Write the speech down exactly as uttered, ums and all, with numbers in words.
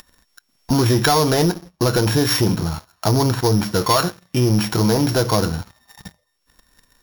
Musicalment, la cançó és simple, amb un fons de cor i instruments de corda.